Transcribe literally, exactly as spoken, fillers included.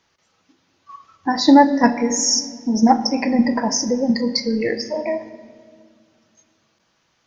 Ashamanthakis was not taken into custody until two years later.